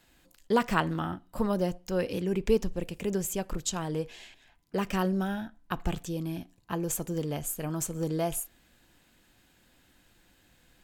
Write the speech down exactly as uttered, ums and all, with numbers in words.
La calma, come ho detto e lo ripeto perché credo sia cruciale, la calma appartiene allo stato dell'essere, a uno stato dell'essere